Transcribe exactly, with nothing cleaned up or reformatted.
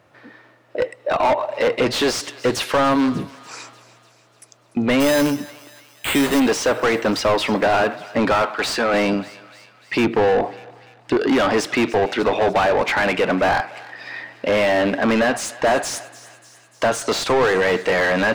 It, it's just, it's from man choosing to separate themselves from God, and God pursuing people, through, you know, his people through the whole Bible, trying to get them back. And I mean, that's that's that's the story right there, and that's